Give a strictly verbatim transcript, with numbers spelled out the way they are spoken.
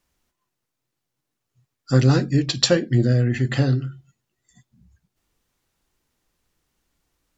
I'd like you to take me there if you can.